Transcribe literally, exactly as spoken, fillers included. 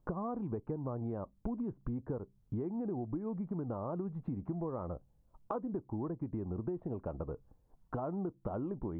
കാറിൽ വെക്കാൻ വാങ്ങിയ പുതിയ സ്പീക്കർ എങ്ങനെ ഉപയോഗിക്കുമെന്ന് ആലോചിച്ചിരിക്കുമ്പോഴാണ് അതിന്റെ കൂടെ കിട്ടിയ നിർദ്ദേശങ്ങൾ കണ്ടത്. കണ്ണ് തള്ളിപ്പോയി.